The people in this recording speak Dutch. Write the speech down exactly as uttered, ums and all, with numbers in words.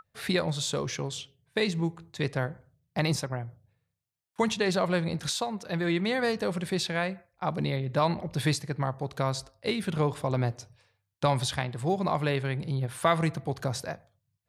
via onze socials, Facebook, Twitter en Instagram. Vond je deze aflevering interessant en wil je meer weten over de visserij? Abonneer je dan op de Vist ik het maar podcast Even droogvallen met. Dan verschijnt de volgende aflevering in je favoriete podcast app.